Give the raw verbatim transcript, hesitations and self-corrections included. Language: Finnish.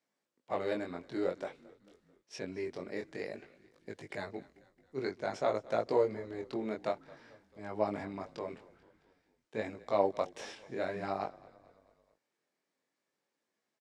paljon enemmän työtä sen liiton eteen. Että ikään kuin yritetään saada tämä toimia, me ei tunneta, meidän vanhemmat on tehnyt kaupat ja, ja